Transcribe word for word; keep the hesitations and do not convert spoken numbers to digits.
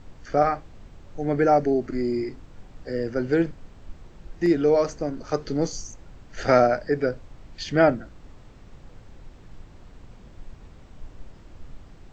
فهم بيلعبوا ب آه، فالفيردي اللي هو اصلا خط نص. فايه ده؟ اشمعنى؟